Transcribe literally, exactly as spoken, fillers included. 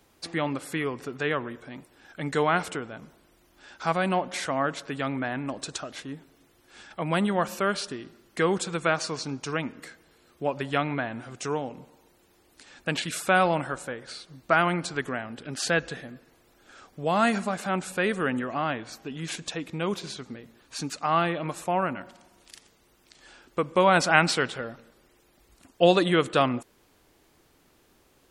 beyond the field that they are reaping, and go after them. Have I not charged the young men not to touch you? And when you are thirsty, go to the vessels and drink what the young men have drawn." Then she fell on her face, bowing to the ground, and said to him, "Why have I found favor in your eyes, that you should take notice of me, since I am a foreigner?" But Boaz answered her, "All that you have done